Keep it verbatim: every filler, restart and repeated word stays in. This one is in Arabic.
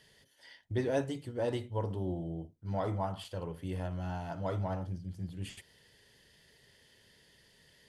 بيبقى ليك بيبقى ليك برضو مواعيد معينة تشتغلوا فيها، ما مواعيد معينة ما تنزلوش